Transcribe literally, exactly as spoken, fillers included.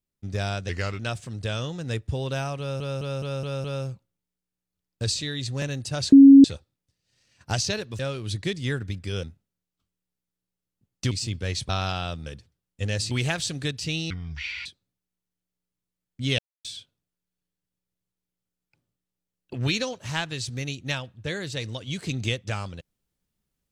Uh, they, they got enough from Dome, and they pulled out a, a, a, a, a series win in Tuscaloosa. I said it before. It was a good year to be good. Do we see baseball in S E C? We have some good teams. Yes. We don't have as many. Now, there is a lot. You can get dominant.